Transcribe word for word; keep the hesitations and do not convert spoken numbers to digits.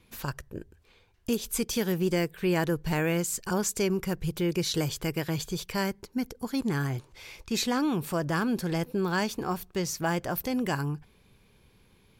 Fakten. Ich zitiere wieder Criado Perez aus dem Kapitel Geschlechtergerechtigkeit mit Urinal. Die Schlangen vor Damentoiletten reichen oft bis weit auf den Gang.